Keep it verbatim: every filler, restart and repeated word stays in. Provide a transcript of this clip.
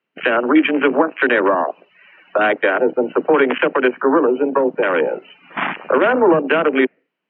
and regions of western Iran. Baghdad has been supporting separatist guerrillas in both areas. Iran will undoubtedly